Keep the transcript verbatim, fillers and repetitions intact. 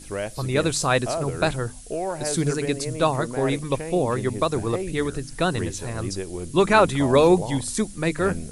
On the other side, it's no better. As soon as it gets dark, or even before, your brother will appear with his gun in his hands. Look out, you rogue, you soup maker!